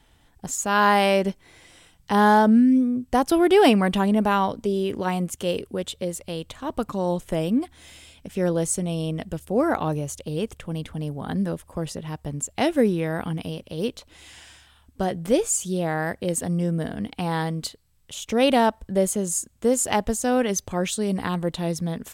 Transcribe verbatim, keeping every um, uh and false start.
aside, um, that's what we're doing. We're talking about the Lionsgate, which is a topical thing. If you're listening before August eighth, twenty twenty-one, though of course it happens every year on eight eight, but this year is a new moon, and straight up, this is this episode is partially an advertisement